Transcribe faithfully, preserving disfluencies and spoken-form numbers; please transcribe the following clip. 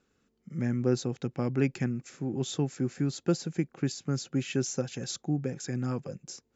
members of the public can also fulfil specific Christmas wishes such as school bags and ovens